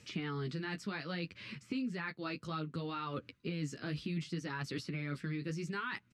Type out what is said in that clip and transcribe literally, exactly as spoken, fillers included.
challenge. And that's why, like, seeing Zach Whitecloud go out is a huge disaster scenario for me because he's not